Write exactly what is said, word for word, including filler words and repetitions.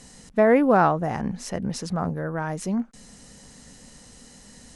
"Very well, then," said Missus Munger, rising.